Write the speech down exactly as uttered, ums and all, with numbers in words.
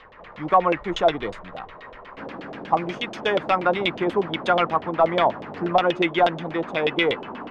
유감을 표시하게 되었습니다. 광주시 투자협상단이 계속 입장을 바꾼다며 불만을 제기한 현대차에게